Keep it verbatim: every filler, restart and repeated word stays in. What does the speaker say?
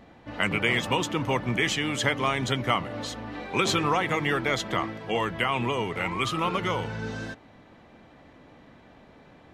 And today's most important issues, headlines, and comments. Listen right on your desktop or download and listen on the go.